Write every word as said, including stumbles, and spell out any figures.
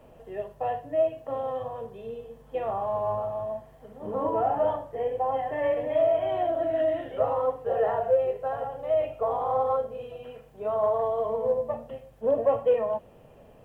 Surpasse mes conditions. Vous portez conseil les urgences, l'avez pas mes conditions. Vous portez, vous portez en